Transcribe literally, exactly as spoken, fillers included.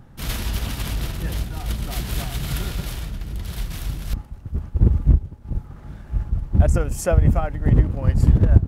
Yes, stop, stop, stop. That's those seventy-five degree dew points. Yeah.